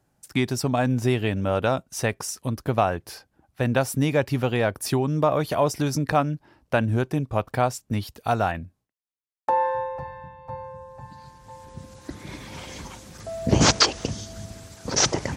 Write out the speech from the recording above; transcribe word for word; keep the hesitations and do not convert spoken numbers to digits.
geht es um einen Serienmörder, Sex und Gewalt. Wenn das negative Reaktionen bei euch auslösen kann, dann hört den Podcast nicht allein. Весь чеки. Пусть така